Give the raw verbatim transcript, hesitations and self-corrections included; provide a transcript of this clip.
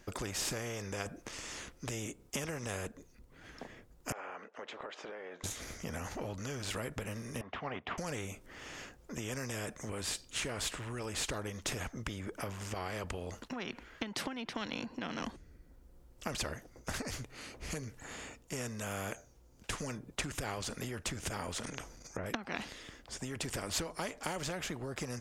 saying that the internet, um, which of course today is, you know, old news, right? But in, in twenty twenty, the internet was just really starting to be a viable... Wait, in twenty twenty? No, no. I'm sorry. in in uh, twenty, two thousand, the year two thousand, right? Okay. So the year two thousand. So I, I was actually working in